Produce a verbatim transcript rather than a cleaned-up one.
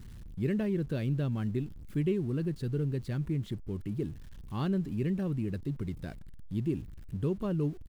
இரண்டாயிரத்து ஐந்தாம் ஆண்டில் ஃபிடே உலக சதுரங்க சாம்பியன்ஷிப் போட்டியில் ஆனந்த் இரண்டாவது இடத்தைப் பிடித்தார், இதில் டோபாலோவ்